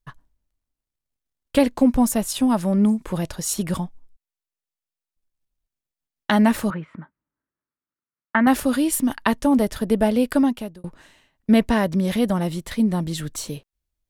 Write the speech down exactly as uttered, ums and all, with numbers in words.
Ah. Quelle compensation avons-nous pour être si grands? Un aphorisme. Un aphorisme attend d'être déballé comme un cadeau, mais pas admiré dans la vitrine d'un bijoutier.